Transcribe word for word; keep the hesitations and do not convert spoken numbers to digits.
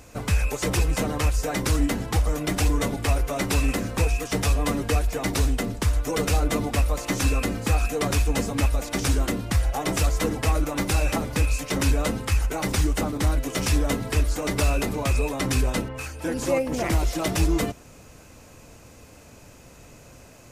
واسه تو میزنم هر سگ تویی مهم بی غرورم و پرپر کنی کاش بشه فقط منو درکم کنی دور قلبم و قفص کشیدم سخته برای تو واسم نفس کشیدن هنوز هسته رو قلبم ته هر تکسی که میرن رفتی و تم مرگ و کشیدن تکسات بله تو عذابم میدن تکسات میشن هر شب برو